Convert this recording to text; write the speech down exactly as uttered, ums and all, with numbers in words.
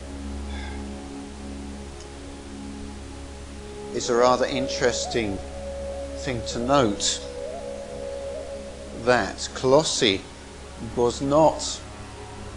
is a rather interesting thing to note, that Colossae was not